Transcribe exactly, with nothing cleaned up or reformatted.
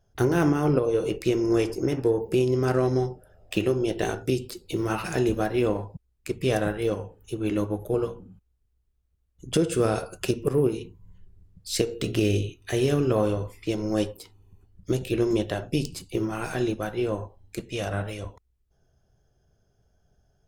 Ang'a ma oloyo i piem ng'wec me bor piny maromo kilomita abic i mwaka alip aryo ki pyeraryo i wi lobo kulo? Joshua Kiprui Cheptegei aye oloyo piem ng'wec me kilomita abic i mwaka alip aryo ki pyeraryo.